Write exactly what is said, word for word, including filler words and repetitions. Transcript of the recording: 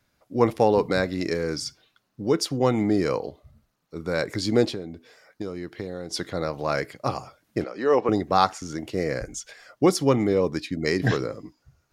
One follow-up, Maggie, is what's one meal that, because you mentioned, you know, your parents are kind of like, ah, oh, you know, you're opening boxes and cans. What's one meal that you made for them